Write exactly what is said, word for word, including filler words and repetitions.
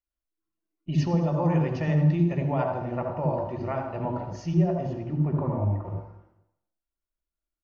I suoi lavori recenti riguardano i rapporti tra democrazia e sviluppo economico.